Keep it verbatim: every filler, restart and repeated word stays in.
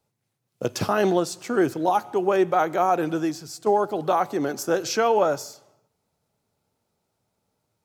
A timeless truth locked away by God into these historical documents that show us